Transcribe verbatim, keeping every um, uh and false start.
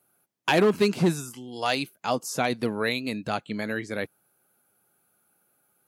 I don't think his life outside the ring and documentaries that I